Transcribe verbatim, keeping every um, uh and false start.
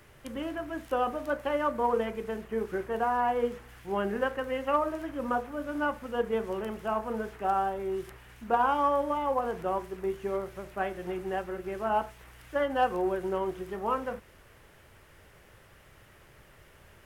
A bit of a stub of a tail, bow-legged and two crooked eyes. One look of his old little mouth was enough for the devil himself in the skies. Bow wow, what a dog to be sure, for fighting he'd never give up. There never was known such a wonderful